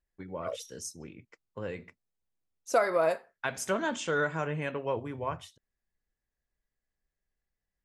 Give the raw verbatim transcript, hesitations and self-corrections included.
we watched this week. Like, sorry, what? I'm still not sure how to handle what we watched.